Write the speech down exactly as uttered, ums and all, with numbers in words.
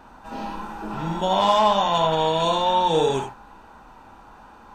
Mode